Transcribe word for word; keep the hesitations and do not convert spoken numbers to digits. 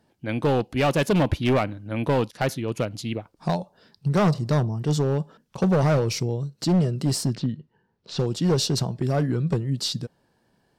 能够不要再这么疲软了，能够开始有转机吧。好，你刚刚提到嘛，就说 C O V O 还有说今年第四季手机的市场比他原本预期的